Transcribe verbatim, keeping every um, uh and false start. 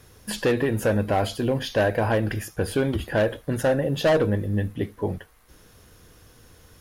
Dies stellte in seiner Darstellung stärker Heinrichs Persönlichkeit und seine Entscheidungen in den Blickpunkt.